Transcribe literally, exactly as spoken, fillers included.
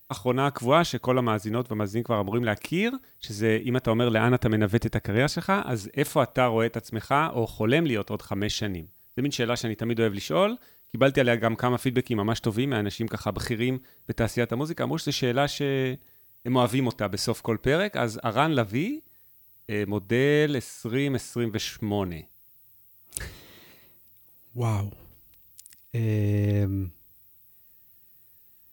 אחרונה הקבועה שכל המאזינות והמאזינים כבר אמורים להכיר, שזה אם אתה אומר לאן אתה מנווט את הקריירה שלך, אז איפה אתה רואה את עצמך או חולם להיות עוד חמש שנים? זו מין שאלה שאני תמיד אוהב לשאול, קיבלתי עליה גם כמה פידבקים ממש טובים מאנשים ככה בכירים בתעשיית המוזיקה, אמרו שזו שאלה שהם אוהבים אותה בסוף כל פרק, אז ערן לוי, מודל עשרים עשרים ושמונה. וואו.